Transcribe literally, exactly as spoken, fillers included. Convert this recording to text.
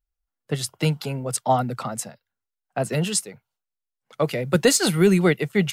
They're just thinking what's on the content. That's interesting. Okay, but this is really weird. If you're